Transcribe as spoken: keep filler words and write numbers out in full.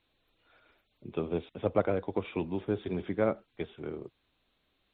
Entonces, esa placa de cocos subduce significa que se,